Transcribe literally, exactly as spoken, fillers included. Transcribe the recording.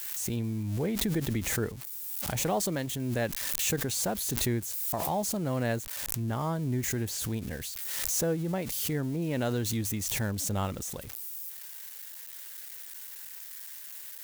seem way too good to be true. I should also mention that sugar substitutes are also known as non-nutritive sweeteners, so you might hear me and others use these terms synonymously.